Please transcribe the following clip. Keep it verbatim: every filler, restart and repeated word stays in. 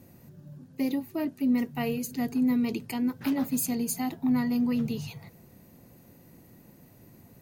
Perú fue el primer país latinoamericano en oficializar una lengua indígena.